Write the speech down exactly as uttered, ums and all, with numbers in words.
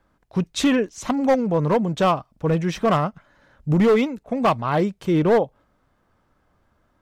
구칠삼공 번으로 문자 보내주시거나 무료인 콩과 마이케이로